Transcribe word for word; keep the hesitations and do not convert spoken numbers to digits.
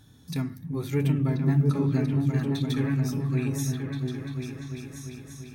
was written by Blanco Galindo, Terence Reese.